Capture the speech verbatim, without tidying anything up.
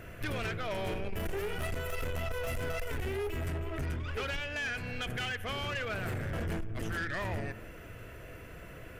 Do you wanna go to the land of California? I sure don't.